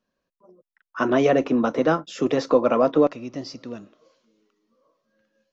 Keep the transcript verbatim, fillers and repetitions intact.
Anaiarekin batera zurezko grabatuak egiten zituen.